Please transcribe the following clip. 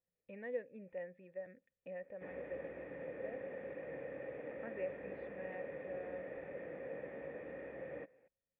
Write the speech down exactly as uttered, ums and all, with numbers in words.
én nagyon intenzíven éltem meg az egészet, azért is, mert